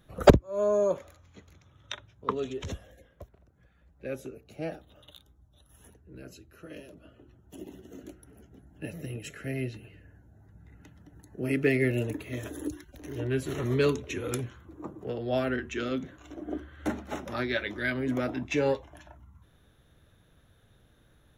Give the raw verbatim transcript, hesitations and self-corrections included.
Oh, well, look at, that's a cap, and that's a crab. That thing's crazy. Way bigger than a cat. And this is a milk jug, well, a water jug. Well, I gotta grab him, he's about to jump.